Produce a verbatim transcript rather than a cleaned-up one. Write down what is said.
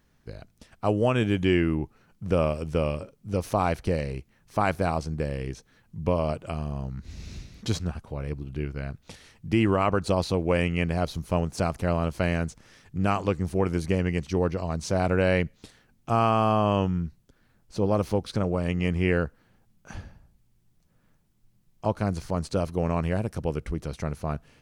that. I wanted to do the the the five K, five thousand days, but um, just not quite able to do that. D. Roberts also weighing in to have some fun with South Carolina fans. Not looking forward to this game against Georgia on Saturday. Um, so a lot of folks kind of weighing in here. All kinds of fun stuff going on here. I had a couple other tweets I was trying to find.